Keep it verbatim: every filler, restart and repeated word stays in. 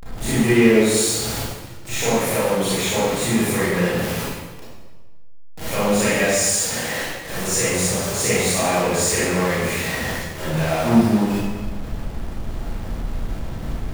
two videos, short films, or short two to three minute films, I guess, the same same style as Skid Row, and uh, mm-hmm.